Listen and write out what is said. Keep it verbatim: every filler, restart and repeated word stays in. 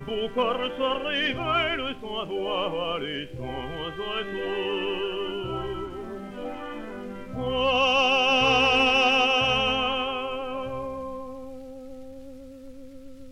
Bucur să rivelu sans voile et sans oiseau.